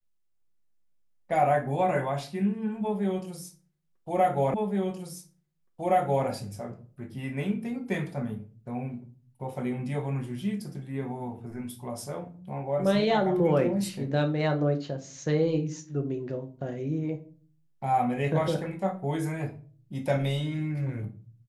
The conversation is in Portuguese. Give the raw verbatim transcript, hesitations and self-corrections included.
Cara, agora eu acho que não, não vou ver outros por agora. Não vou ver outros por agora, assim, sabe? Porque nem tenho tempo também. Então, como eu falei, um dia eu vou no jiu-jitsu, outro dia eu vou fazer musculação. Então agora, Mas assim, e à acaba que eu não tenho muito noite? tempo. Da meia-noite às seis, domingão tá aí. Ah, mas é que eu acho que é muita coisa, né? E também.